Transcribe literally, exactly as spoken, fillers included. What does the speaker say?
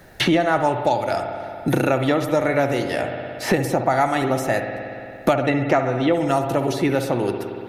Així anava el pobre, rabiós darrere d'ella, sense pagar mai la set, perdent cada dia un altre bocí de salut.